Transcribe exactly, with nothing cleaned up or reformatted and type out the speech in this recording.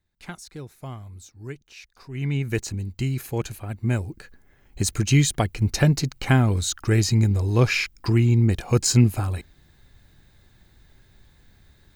Catskill Farms' rich, creamy vitamin D fortified milk is produced by contented cows grazing in the lush, green mid-Hudson Valley.